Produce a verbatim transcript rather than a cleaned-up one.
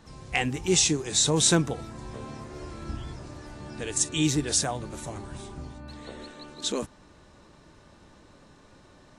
And the issue is so simple that it's easy to sell to the farmers. So if